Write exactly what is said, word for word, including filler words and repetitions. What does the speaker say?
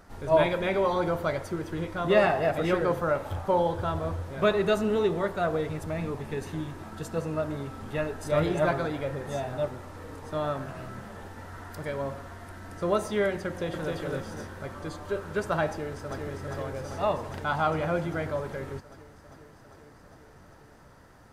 Does oh. Mango, Mango will only go for like a two or three hit combo? Yeah, yeah, for and sure. And you'll go for a full combo? Yeah. But it doesn't really work that way against Mango because he just doesn't let me get it started. Yeah, he's ever. not going to let you get hits. Yeah, yeah, never. So, um, okay, well, so what's your interpretation of your list? Like, just ju just the high tiers and like that's all I guess. Oh. Uh, how, how would you rank all the characters?